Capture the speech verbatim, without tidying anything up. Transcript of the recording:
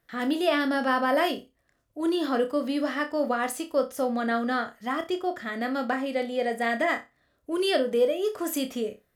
हामीले आमाबाबालाई उनीहरूको विवाहको वार्षिकोत्सव मनाउन रातिको खानामा बाहिर लिएर जाँदा उनीहरू धेरै खुसी थिए।